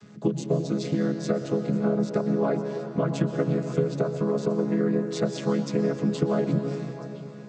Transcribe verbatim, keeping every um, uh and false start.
Good sponsors here at Zach Talking Harness W A. Mate, your premier first up for us Oliveria, Chats three ten out from two eighty.